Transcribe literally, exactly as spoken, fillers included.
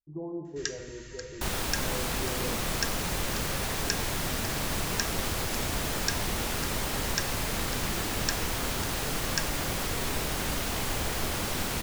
going for them is getting